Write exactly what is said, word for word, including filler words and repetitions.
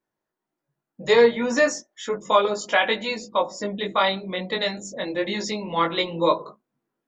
Their uses should follow strategies of simplifying maintenance and reducing modeling work.